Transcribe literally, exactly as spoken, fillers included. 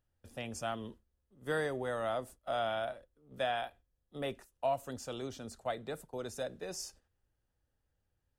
Things I'm very aware of uh, that make offering solutions quite difficult is that this